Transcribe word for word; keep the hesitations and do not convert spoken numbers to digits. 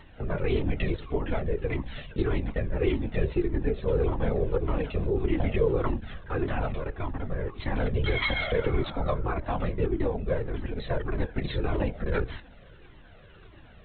நிறைய மெட்டீரியல்ஸ் போடலாம். அதே தெரியும் ஹீரோயின்கிட்ட நிறைய மெட்டீரியல்ஸ் இருக்குது. ஸோ அது எல்லாமே ஒவ்வொரு நாளைக்கும் ஒவ்வொரு வீடியோ வரும். அதனால மறக்காம நம்ம சேனலை நீங்கள் சப்ஸ்கிரைப் பண்ணி வச்சுக்கோங்க. மறக்காம இந்த வீடியோ உங்கள் ஷேர் பண்ணுங்க. பிடிச்சதா லைக் பண்ணுங்க.